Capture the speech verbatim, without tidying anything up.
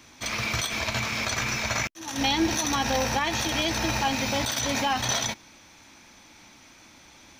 În moment vom adăuga și restul cantității de zahăr.